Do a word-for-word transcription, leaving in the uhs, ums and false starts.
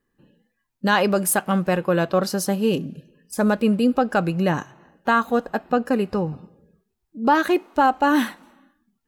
Naibagsak ang perkulator sa sahig sa matinding pagkabigla, takot at pagkalito. Bakit, Papa?